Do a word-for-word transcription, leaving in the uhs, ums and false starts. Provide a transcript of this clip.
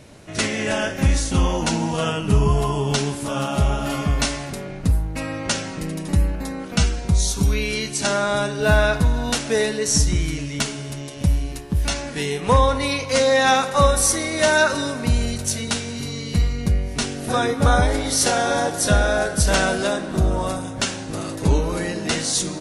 La upele sili Bemoni ea osia umiti Fai mai sa ta ta la noa Ma oele su